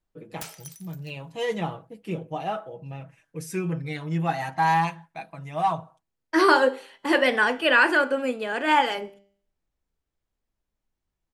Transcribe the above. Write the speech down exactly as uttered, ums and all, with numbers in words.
Cái cảm giác mà nghèo thế nhở, cái kiểu vậy á. Ủa mà hồi xưa mình nghèo như vậy à ta, bạn còn nhớ không? Ờ, ê, bà nói cái đó xong tôi mới nhớ ra là